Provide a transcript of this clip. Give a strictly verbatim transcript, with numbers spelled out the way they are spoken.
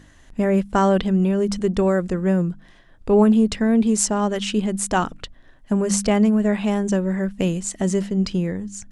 Mary followed him nearly to the door of the room, but when he turned he saw that she had stopped, and was standing with her hands over her face as if in tears.